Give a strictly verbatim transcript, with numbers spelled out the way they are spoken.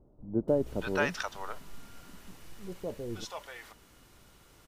De tijd gaat de worden. De tijd gaat worden. We stappen even. We stappen even.